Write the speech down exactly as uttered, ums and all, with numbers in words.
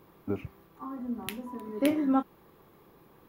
Dur. Ardından da sarıya.